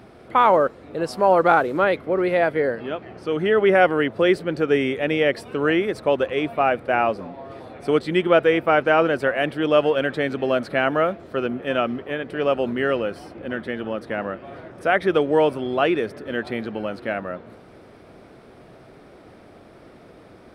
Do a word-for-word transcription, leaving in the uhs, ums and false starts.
power in a smaller body. Mike, what do we have here? Yep. So here we have a replacement to the N E X three. It's called the A five thousand. So what's unique about the A five thousand is our entry-level interchangeable lens camera for the in a entry-level mirrorless interchangeable lens camera. It's actually the world's lightest interchangeable lens camera.